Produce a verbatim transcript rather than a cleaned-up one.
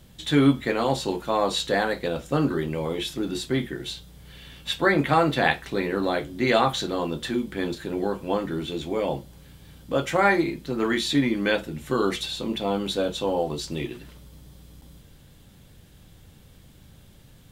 This tube can also cause static and a thundering noise through the speakers. Spraying contact cleaner like Deoxit on the tube pins can work wonders as well. But try to the reseating method first. Sometimes that's all that's needed.